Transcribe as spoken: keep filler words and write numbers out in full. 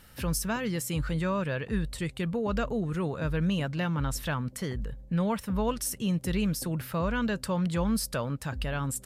Från Sveriges ingenjörer uttrycker båda oro över medlemmarnas framtid. Northvolts interimsordförande Tom Johnstone tackar anställda